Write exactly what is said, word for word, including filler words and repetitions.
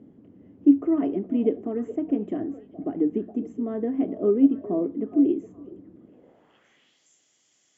He cried and pleaded for a second chance, but the victim's mother had already called the police.